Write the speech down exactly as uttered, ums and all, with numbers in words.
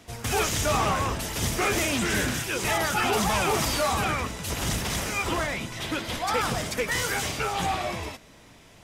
Danger! Air combo! Great! Take, take that!